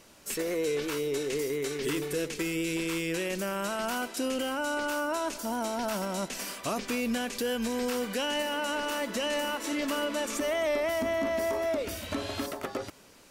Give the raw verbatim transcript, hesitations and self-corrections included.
හිත පීරෙන අතුරා අපි නටමු ගයා ජය සිරිමල් වැසේ